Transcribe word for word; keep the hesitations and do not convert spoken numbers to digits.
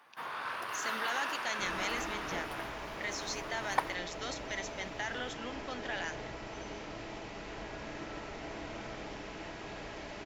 Semblava que Canyamel es venjava, ressuscitava entre els dos per espentar-los l'un contra l'altre.